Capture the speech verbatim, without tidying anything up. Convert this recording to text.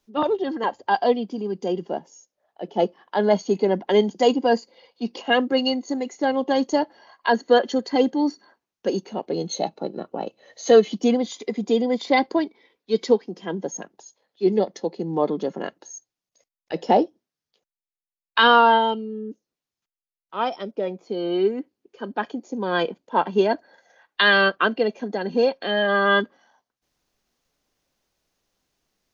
model-driven apps are only dealing with Dataverse, okay? Unless you're going to, and in Dataverse, you can bring in some external data as virtual tables, but you can't bring in SharePoint that way. So if you're dealing with if you're dealing with SharePoint, you're talking Canvas apps. You're not talking model-driven apps, okay? Um, I am going to come back into my part here, and I'm going to come down here and